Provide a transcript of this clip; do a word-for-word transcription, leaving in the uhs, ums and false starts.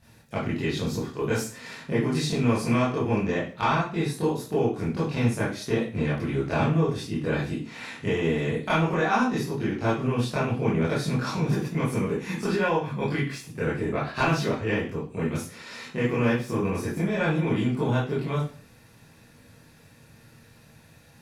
アプリケーションソフトです。ご自身のスマートフォンでアーティストスポークンと検索して、ね、アプリをダウンロードしていただき、えー、あの、これアーティストというタブの下の方に私の顔が出てきますので、そちらをクリックしていただければ話は早いと思います。えー、このエピソードの説明欄にもリンクを貼っておきます。